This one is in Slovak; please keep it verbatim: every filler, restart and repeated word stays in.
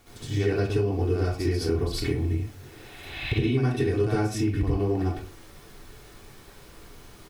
žiadateľom o dotácie z Európskej únie. Prijímatelia dotácií by ponovom na